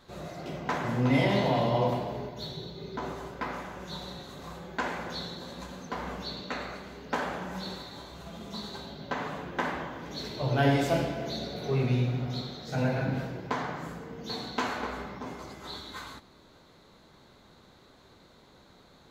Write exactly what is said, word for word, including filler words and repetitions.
name of organization, कोई भी संगठन।